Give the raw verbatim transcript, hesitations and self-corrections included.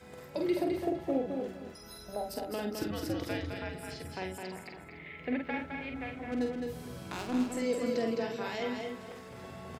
Um die Verlieferung neunzehnhundertdreiunddreißig Preistag. Damit war man eben Arendsee und der liberalen